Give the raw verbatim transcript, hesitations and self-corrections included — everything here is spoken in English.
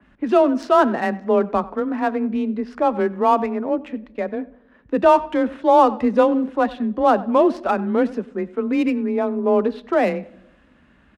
His own son and Lord Buckram having been discovered robbing an orchard together, the doctor flogged his own flesh and blood most unmercifully for leading the young lord astray.